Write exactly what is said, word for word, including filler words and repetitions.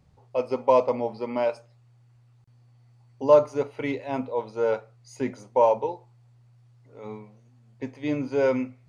at the bottom of the mast. Lock the free end of the sixth bubble. Uh, between the